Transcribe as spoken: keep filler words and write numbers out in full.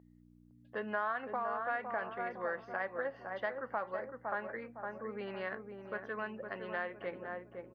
The non-qualified countries were Cyprus, Czech Republic, Hungary, Slovenia, Switzerland, and United Kingdom.